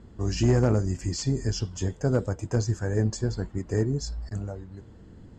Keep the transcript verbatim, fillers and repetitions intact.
La tipologia de l'edifici és objecte de petites diferències de criteris en la bibliografia.